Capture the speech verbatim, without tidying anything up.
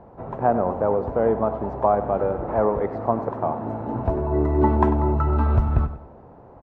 Panel that was very much inspired by the Aero X concept car.